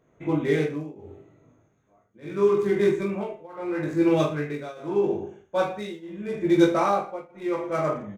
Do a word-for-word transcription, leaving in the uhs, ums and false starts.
లేదు. నెల్లూరు సిటీ సింహం కోటమిరెడ్డి శ్రీనివాసరెడ్డి గారు ప్రతి ఇల్లు తిరుగుతా ప్రతి ఒక్క